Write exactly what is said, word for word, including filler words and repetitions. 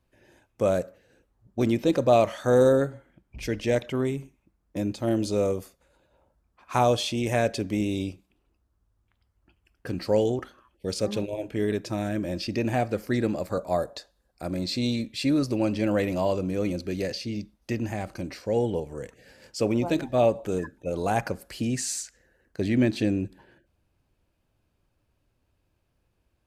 But when you think about her trajectory in terms of how she had to be controlled for such a Mhm. long period of time, and she didn't have the freedom of her art. I mean, she she was the one generating all the millions, but yet she didn't have control over it. So when you think Right. about the the lack of peace, because you mentioned